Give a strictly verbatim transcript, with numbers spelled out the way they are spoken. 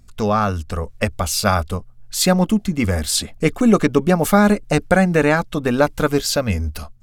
Tutto altro è passato. Siamo tutti diversi e quello che dobbiamo fare è prendere atto dell'attraversamento.